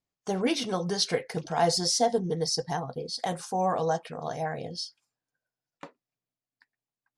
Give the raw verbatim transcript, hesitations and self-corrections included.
The regional district comprises seven municipalities and four electoral areas.